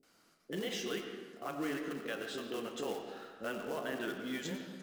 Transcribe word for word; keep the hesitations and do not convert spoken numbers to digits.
Initially, I really couldn't get this undone at all, and what I ended up using